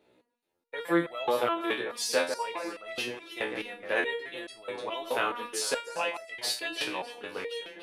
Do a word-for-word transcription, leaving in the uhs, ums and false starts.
Every well-founded set-like relation can be embedded into a well-founded set-like extensional relation.